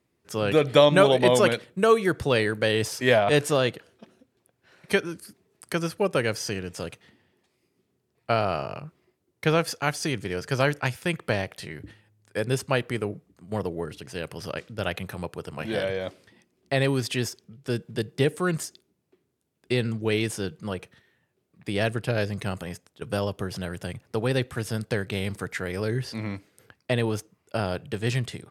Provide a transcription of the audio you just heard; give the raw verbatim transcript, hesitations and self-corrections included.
It's like the dumb no, little it's moment. It's like know your player base. Yeah. It's like because it's one thing I've seen. It's like uh because I've I've seen videos because I I think back to, and this might be the one of the worst examples I, that I can come up with in my head. Yeah, yeah. And it was just the the difference in ways that like the advertising companies, developers, and everything, the way they present their game for trailers, mm-hmm. and it was uh, Division two.